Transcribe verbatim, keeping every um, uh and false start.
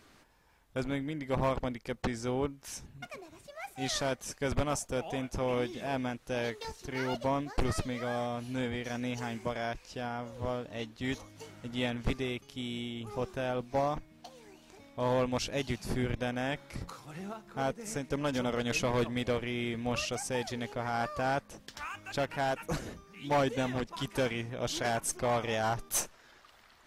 Ez még mindig a harmadik epizód, és hát közben az történt, hogy elmentek trióban, plusz még a nővére néhány barátjával együtt egy ilyen vidéki hotelba, ahol most együtt fürdenek. Hát szerintem nagyon aranyos, ahogy Midori mossa Seiji-nek a hátát, csak hát majdnem, hogy kitöri a srác karját.